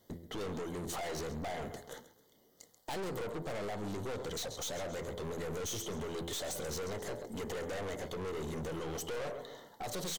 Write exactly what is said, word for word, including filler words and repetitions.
του εμβολίου Pfizer-BioNTech. Αν η Ευρώπη παραλάβει λιγότερες από σαράντα εκατομμύρια δόσεις του εμβολίου της AstraZeneca, για τριάντα ένα εκατομμύρια γίνεται λόγος τώρα, αυτό θα